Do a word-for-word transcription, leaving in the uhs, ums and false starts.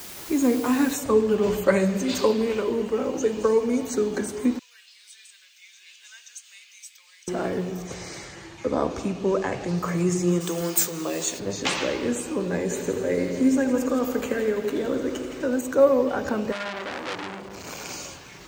He's like, I have so little friends. He told me in an Uber. I was like, bro, me too, because people are users and abusers. And I just made these stories about people acting crazy and doing too much. And it's just like, it's so nice to like, he's like, let's go out for karaoke. I was like, yeah, let's go. I come down.